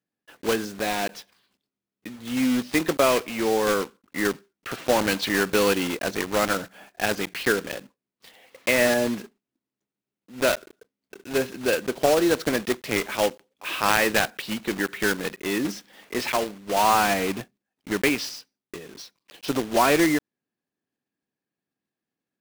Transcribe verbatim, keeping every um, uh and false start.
was that you think about your your performance or your ability as a runner as a pyramid, and the the the, the quality that's going to dictate how high that peak of your pyramid is is how wide your base is. So the wider your